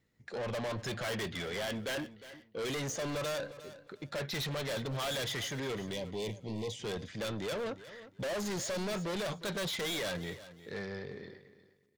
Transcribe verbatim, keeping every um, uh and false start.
Orada mantığı kaybediyor. Yani ben öyle insanlara kaç yaşıma geldim hala şaşırıyorum ya, bu herif bunu nasıl söyledi falan diye, ama bazı insanlar böyle hakikaten şey yani e,